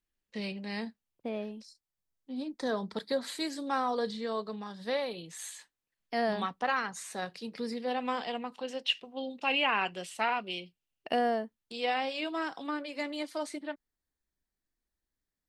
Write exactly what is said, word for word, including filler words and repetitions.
Tem, né? Tem. Então, porque eu fiz uma aula de yoga uma vez, Ah, numa praça, que inclusive era uma, era uma coisa tipo voluntariada, sabe? ah, E aí uma, uma amiga minha falou assim pra